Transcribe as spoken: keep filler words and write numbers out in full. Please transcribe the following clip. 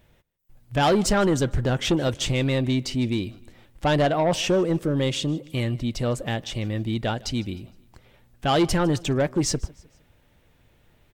Valuetown is a production of ChamMV T V. Find out all show information and details at cham m v dot t v. Valuetown is directly supported